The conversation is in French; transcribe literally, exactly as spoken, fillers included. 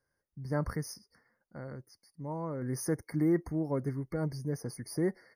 bien précis. Euh, typiquement, euh, les sept clés pour euh, développer un business à succès.